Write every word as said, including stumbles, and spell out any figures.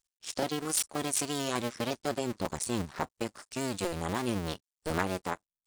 一人息子レスリー・アルフレッド・デントがせんはっぴゃくきゅうじゅうななねんに生まれた。